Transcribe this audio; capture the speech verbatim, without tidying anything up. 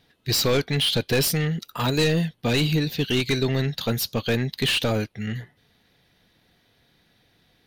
Wir sollten stattdessen alle Beihilferegelungen transparent gestalten.